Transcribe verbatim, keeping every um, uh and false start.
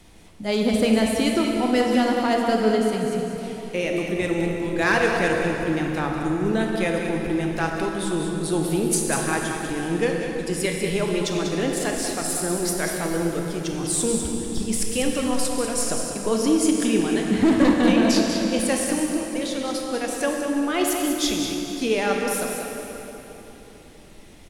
Daí, recém-nascido ou mesmo já na fase da adolescência? É, no primeiro lugar, eu quero cumprimentar a Bruna, quero cumprimentar todos os, os ouvintes da Rádio Ipiranga e dizer que realmente é uma grande satisfação estar falando aqui de um assunto que esquenta o nosso coração. Igualzinho esse clima, né? Quente. Esse assunto deixa o nosso coração mais quentinho, que é a adoção.